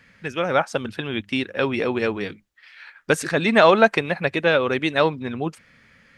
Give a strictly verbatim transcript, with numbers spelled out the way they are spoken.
بالنسبه لي هيبقى احسن من الفيلم بكتير، قوي قوي قوي قوي. بس خليني اقول لك ان احنا كده قريبين قوي من المود.